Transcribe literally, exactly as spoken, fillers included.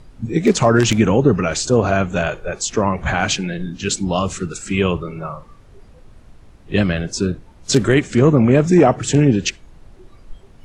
it gets harder as you get older, but I still have that that strong passion and just love for the field. And uh, yeah, man, it's a it's a great field, and we have the opportunity to. Ch-